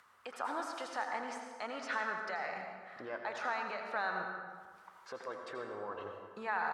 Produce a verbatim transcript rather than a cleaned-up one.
It's almost just at any any time of day. Yeah. I try and get from... So it's like two in the morning. Yeah.